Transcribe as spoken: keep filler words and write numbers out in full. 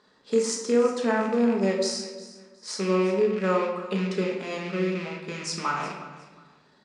His still trembling lips slowly broke into an angry, mocking smile.